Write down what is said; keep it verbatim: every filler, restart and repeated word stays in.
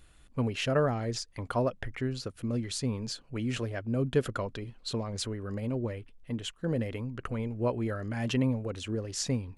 When we shut our eyes and call up pictures of familiar scenes, we usually have no difficulty so long as we remain awake and discriminating between what we are imagining and what is really seen.